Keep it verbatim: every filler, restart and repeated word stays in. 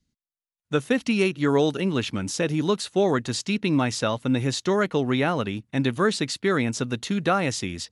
The fifty-eight-year-old Englishman said he looks forward to steeping myself in the historical reality and diverse experience of the two dioceses,